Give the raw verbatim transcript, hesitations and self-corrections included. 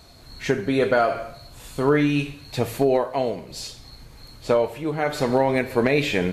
should be about three to four ohms. So if you have some wrong information,